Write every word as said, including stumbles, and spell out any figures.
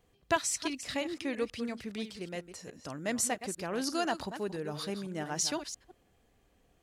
Parce qu'ils craignent que l'opinion publique les mette dans le même sac que Carlos Ghosn à propos de leur rémunération.